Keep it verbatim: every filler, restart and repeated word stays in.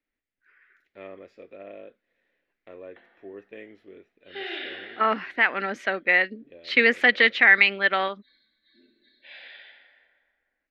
Um, I saw that. I liked Poor Things with Emma Stone. Oh, that one was so good. Yeah, she was such a charming little